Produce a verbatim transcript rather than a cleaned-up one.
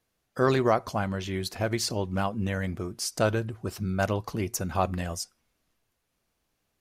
Early rock climbers used heavy-soled mountaineering boots studded with metal cleats and hobnails.